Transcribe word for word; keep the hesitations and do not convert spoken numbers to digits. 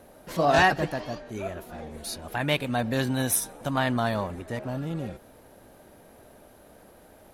For that, that, that, that, you gotta find yourself. I make it my business to mind my own. You take my meaning?